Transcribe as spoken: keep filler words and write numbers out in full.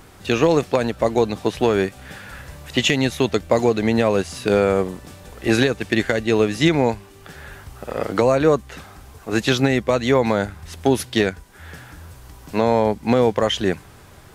тяжелый в плане погодных условий. В течение суток погода менялась, из лета переходила в зиму. Гололед, затяжные подъемы, спуски, но мы его прошли.